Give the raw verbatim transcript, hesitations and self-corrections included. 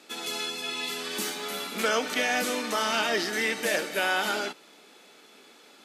Não quero mais liberdade.